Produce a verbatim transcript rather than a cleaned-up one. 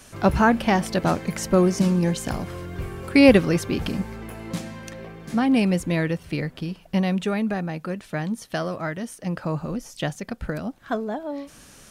a podcast about exposing yourself, creatively speaking. My name is Meredith Fierke, and I'm joined by my good friends, fellow artists, and co-host Jessica Prill. Hello.